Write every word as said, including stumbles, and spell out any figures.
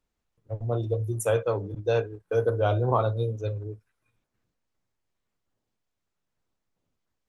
هم اللي جامدين ساعتها، والجيل ده كده كانوا بيعلموا على مين زي ما بيقولوا.